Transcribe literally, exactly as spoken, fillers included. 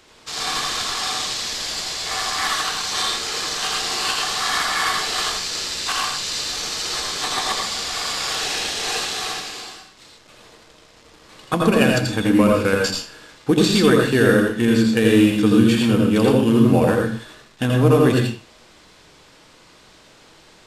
I'm going to add some heavy mud effects. What you see right here is a dilution of yellow, blue, and water, and what over here